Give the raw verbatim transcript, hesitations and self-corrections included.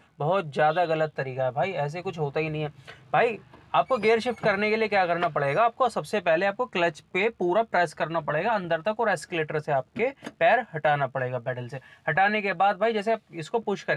बहुत ज़्यादा गलत तरीका है भाई, ऐसे कुछ होता ही नहीं है भाई। आपको गियर शिफ्ट करने के लिए क्या करना पड़ेगा, आपको सबसे पहले आपको क्लच पे पूरा प्रेस करना पड़ेगा अंदर तक और एस्केलेटर से आपके पैर हटाना पड़ेगा, पेडल से हटाने के बाद भाई जैसे आप इसको पुश करें